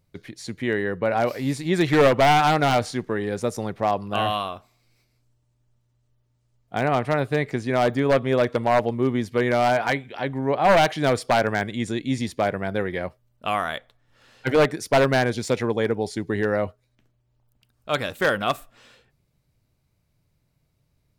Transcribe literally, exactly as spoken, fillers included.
superior, but I he's he's a hero, but I, I don't know how super he is. That's the only problem there. Uh, I know. I'm trying to think because you know I do love me like the Marvel movies, but you know I I, I grew. Oh, actually, no, Spider-Man. Easy, easy Spider-Man. There we go. All right. I feel like Spider-Man is just such a relatable superhero. Okay, fair enough.